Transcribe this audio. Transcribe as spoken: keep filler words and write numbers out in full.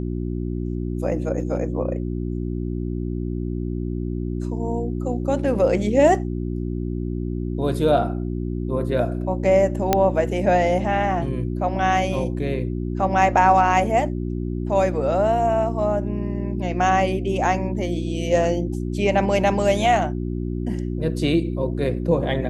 Vậy vậy vậy vậy. Không, không có từ vựng gì hết. Thua chưa? Thua chưa? Ok, thua. Vậy thì Huệ ha. Ừ. Không ai Ok. không ai bao ai hết. Thôi bữa hôm- ngày mai đi Anh thì ờ, chia năm mươi năm mươi nhá. Nhất trí. Ok. Thôi anh